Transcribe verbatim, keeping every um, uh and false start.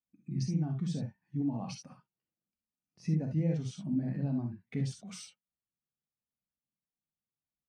niin siinä on kyse Jumalasta. Siitä, että Jeesus on meidän elämän keskus.